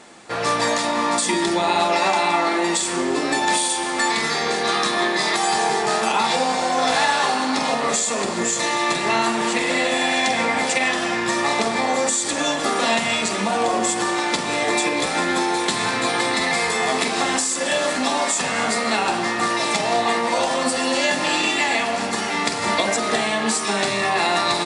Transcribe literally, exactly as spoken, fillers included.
Two wild Irish rose. I wore out more souls than I care to count. I've done more stupid things than most there too. I give myself more times than I before the roads that let me down. But the damnedest thing I